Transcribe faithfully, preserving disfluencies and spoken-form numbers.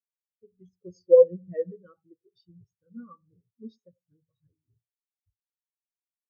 Id-diskussjoni interminabbli fuq x'inhista nagħmlu mhux se tsalva ħajjiet.